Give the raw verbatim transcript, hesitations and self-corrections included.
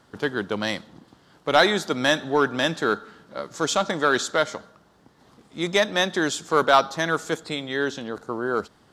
particular domain. But I use the men- word mentor uh, for something very special. You get mentors for about ten or fifteen years in your career.